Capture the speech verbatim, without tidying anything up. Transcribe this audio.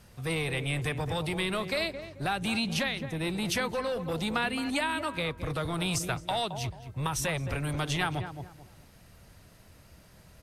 Avere niente po' di meno che la dirigente del Liceo Colombo di Marigliano, che è protagonista oggi, ma sempre, noi immaginiamo